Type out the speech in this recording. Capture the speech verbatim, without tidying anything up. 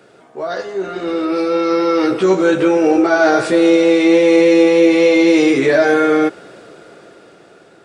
وإن تبدوا ما في